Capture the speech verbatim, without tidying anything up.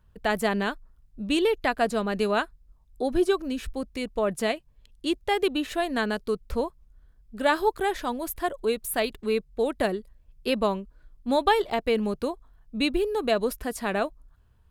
তা জানা, বিলের টাকা জমা দেওয়া, অভিযোগ নিষ্পত্তির পর্যায় ইত্যাদি বিষয়ে নানা তথ্য গ্রাহকরা সংস্থার ওয়েবসাইট ওয়েব পোর্টাল এবং মোবাইল অ্যাপের মতো বিভিন্ন ব্যবস্থা ছাড়াও